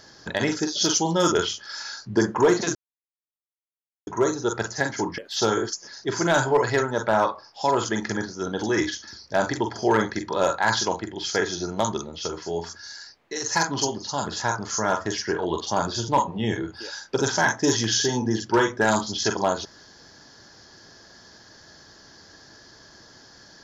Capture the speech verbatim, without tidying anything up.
and any physicist will know this, the greater the greater the potential. So if, if we're now hearing about horrors being committed in the Middle East, and people pouring people uh, acid on people's faces in London and so forth, it happens all the time. It's happened throughout history all the time. This is not new. Yeah. But the fact is, you're seeing these breakdowns in civilization.